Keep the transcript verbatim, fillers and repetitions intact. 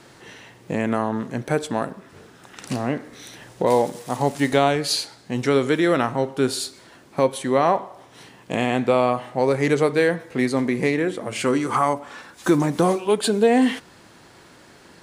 in, um, in PetSmart. Alright, well, I hope you guys enjoy the video, and I hope this helps you out. And uh, all the haters out there, please don't be haters. I'll show you how good my dog looks in there.